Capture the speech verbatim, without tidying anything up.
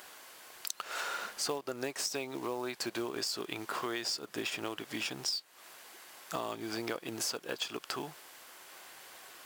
So the next thing really to do is to increase additional divisions uh, using your insert edge loop tool.